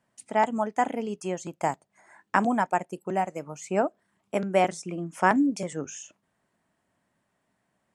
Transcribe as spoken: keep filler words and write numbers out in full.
Va mostrar molta religiositat, amb una particular devoció envers l'Infant Jesús.